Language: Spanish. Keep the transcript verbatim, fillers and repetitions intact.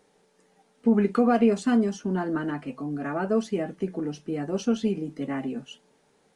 Publicó varios años un almanaque con grabados y artículos piadosos y literarios.